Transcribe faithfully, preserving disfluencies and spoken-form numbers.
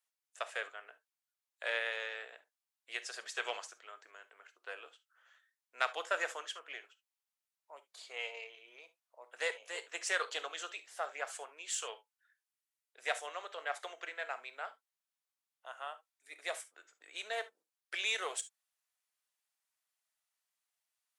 θα φεύγανε. Ε, γιατί σας εμπιστευόμαστε πλέον ότι μένετε μέχρι το τέλος. Να πω ότι θα διαφωνήσουμε πλήρως. Οκ. Okay. Okay. Δεν δε, δε ξέρω και νομίζω ότι θα διαφωνήσω. Διαφωνώ με τον εαυτό μου πριν ένα μήνα. Uh-huh. Δια, είναι πλήρως